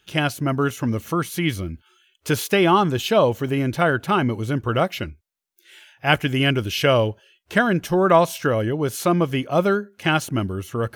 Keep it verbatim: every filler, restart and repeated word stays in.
cast members from the first season to stay on the show for the entire time it was in production. After the end of the show, Karen toured Australia with some of the other cast members for a